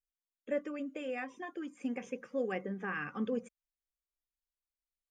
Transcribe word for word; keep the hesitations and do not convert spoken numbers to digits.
Rydw i'n deall nad wyt ti'n gallu clywed yn dda, ond wyt